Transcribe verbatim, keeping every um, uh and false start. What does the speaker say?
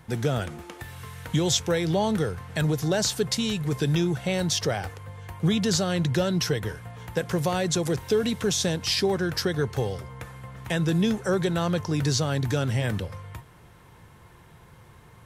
the gun. You'll spray longer and with less fatigue with the new hand strap, redesigned gun trigger that provides over thirty percent shorter trigger pull, and the new ergonomically designed gun handle.